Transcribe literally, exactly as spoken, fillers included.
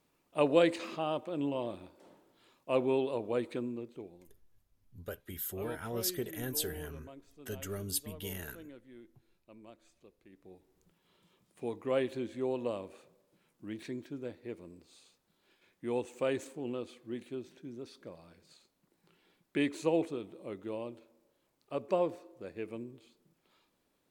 Awake, harp and lyre, I will awaken the dawn. But before Alice could answer him, the drums began. Amongst the people, for great is your love, reaching to the heavens. Your faithfulness reaches to the skies. Be exalted, O God, above the heavens.